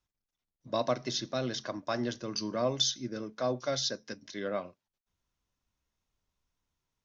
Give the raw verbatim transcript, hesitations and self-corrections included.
Va participar en les campanyes dels Urals i del Caucas septentrional.